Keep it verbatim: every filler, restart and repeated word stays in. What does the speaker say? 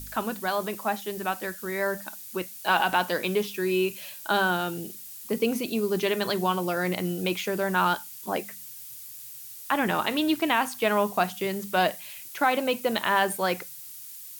come with relevant questions about their career, with uh, about their industry, um, the things that you legitimately want to learn, and make sure they're not like, I don't know. I mean, you can ask general questions, but try to make them as like